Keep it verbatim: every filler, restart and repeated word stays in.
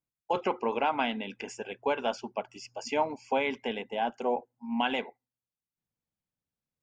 Otro programa en el que se recuerda su participación fue el teleteatro "Malevo".